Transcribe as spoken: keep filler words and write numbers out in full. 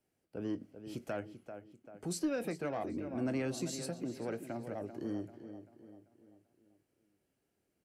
Där vi, där vi hittar, hittar, hittar positiva effekter av allting. Men när det gäller sysselsättning så var det framförallt i